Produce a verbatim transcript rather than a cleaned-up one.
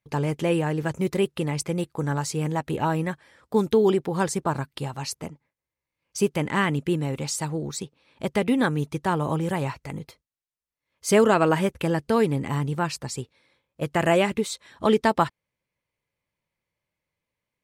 Taleet leijailivat nyt rikkinäisten ikkunalasien läpi aina, kun tuuli puhalsi parakkia vasten. Sitten ääni pimeydessä huusi, että dynamiittitalo oli räjähtänyt. Seuraavalla hetkellä toinen ääni vastasi, että räjähdys oli tapa